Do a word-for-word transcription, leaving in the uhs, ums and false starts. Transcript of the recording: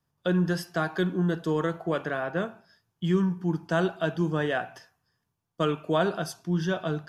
En destaquen una torre quadrada i un portal adovellat, pel qual es puja al camí.